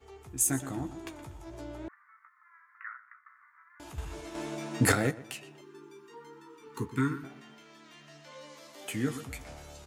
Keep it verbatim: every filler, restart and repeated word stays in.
cinquante, grec, copain, turc,